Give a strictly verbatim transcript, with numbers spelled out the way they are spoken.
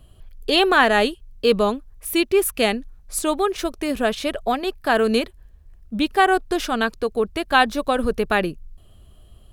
MRI এবং CT scan শ্রবণশক্তি হ্রাসের অনেক কারণের বিকারত্ব শনাক্ত করতে কার্যকর হতে পারে।